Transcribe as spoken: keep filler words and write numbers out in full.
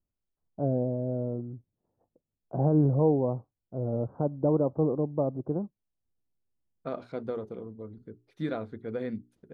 آم، هل هو آه، خد دوري ابطال اوروبا قبل كده؟ اه خد دوري ابطال اوروبا قبل كده كتير على فكره، ده هند.